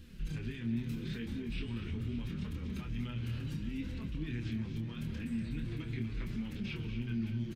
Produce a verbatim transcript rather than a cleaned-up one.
هذه سيكون شغل الحكومه في الفتره القادمه لتطوير هذه المنظومه، يعني تمكن الخدمه من الشغل من النمو.